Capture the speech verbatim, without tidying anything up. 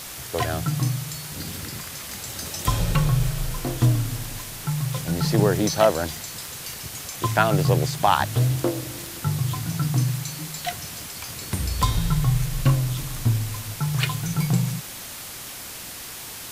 Go down. And you see where he's hovering. He found his little spot.